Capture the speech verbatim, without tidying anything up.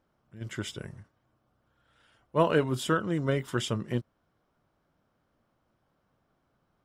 Interesting. Well, it would certainly make for some interesting